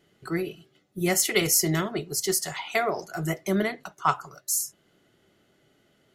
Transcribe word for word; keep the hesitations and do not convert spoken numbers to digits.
agree. Yesterday's tsunami was just a herald of the imminent apocalypse.